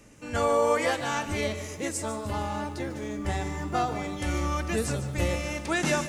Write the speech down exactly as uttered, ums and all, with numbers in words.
No, you're not here. It's so hard to remember when you disappeared with your